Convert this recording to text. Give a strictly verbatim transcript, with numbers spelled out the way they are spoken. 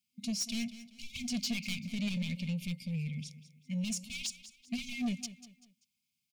To start, begin to check out video marketing for creators. In this course, we learn a